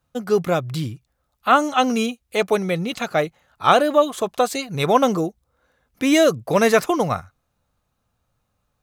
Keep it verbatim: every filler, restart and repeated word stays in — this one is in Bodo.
गोब्राब दि आं आंनि एपइन्टमेन्टनि थाखाय आरोबाव सप्तासे नेबावनांगौ। बेयो गनायजाथाव नङा!